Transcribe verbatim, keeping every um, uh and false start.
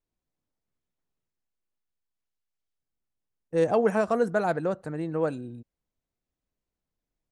آه، اول حاجه خالص بلعب اللي هو التمارين اللي هو